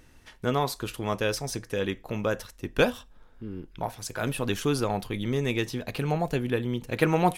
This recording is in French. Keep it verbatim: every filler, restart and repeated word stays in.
Non, non, ce que je trouve intéressant, c'est que t'es allé combattre tes peurs. Mm. Bon, enfin, c'est quand même sur des choses, entre guillemets, négatives. À quel moment t'as vu la limite ? À quel moment